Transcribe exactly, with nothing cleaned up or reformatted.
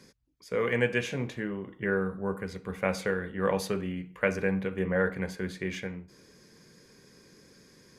So in addition to your work as a professor, you're also the president of the American Association